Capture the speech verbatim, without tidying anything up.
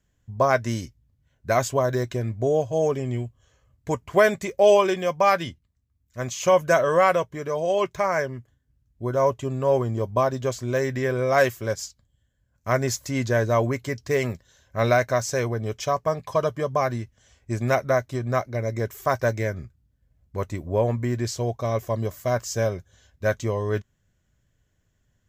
body. That's why they can bore a hole in you, put twenty holes in your body, and shove that rod up you the whole time without you knowing. Your body just lay there lifeless. Anesthesia is a wicked thing. And like I say, when you chop and cut up your body, it's not that you're not going to get fat again. But it won't be the so-called from your fat cell that you're already.